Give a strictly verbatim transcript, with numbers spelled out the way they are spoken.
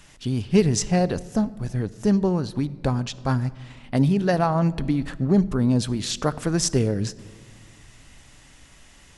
She hit his head a thump with her thimble as we dodged by, and he let on to be whimpering as we struck for the stairs.